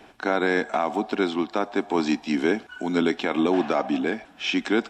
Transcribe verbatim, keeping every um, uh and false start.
care a avut rezultate pozitive, unele chiar lăudabile, și cred